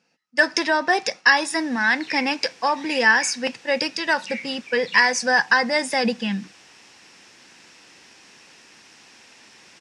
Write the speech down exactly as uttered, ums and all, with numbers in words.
Doctor Robert Eisenman connected Oblias with "protector of the people", as were other Zaddikim.